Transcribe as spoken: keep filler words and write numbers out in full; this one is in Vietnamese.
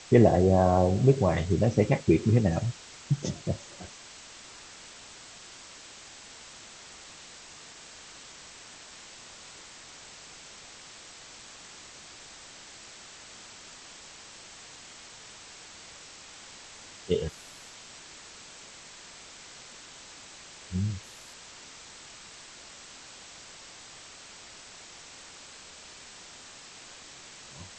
với lại uh, nước ngoài thì nó sẽ khác biệt như thế nào? Vậy. Ừ.